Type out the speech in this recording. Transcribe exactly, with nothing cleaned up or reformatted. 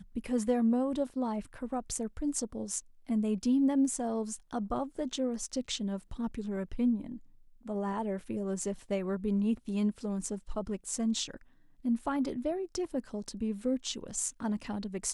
because their mode of life corrupts their principles, and they deem themselves above the jurisdiction of popular opinion. The latter feel as if they were beneath the influence of public censure, and find it very difficult to be virtuous on account of extreme